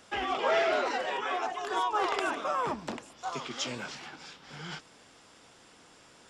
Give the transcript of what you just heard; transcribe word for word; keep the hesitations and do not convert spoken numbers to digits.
Stick your chin up.